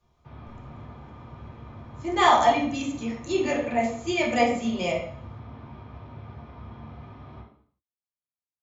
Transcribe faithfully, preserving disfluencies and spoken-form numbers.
Финал Олимпийских игр Россия Бразилия.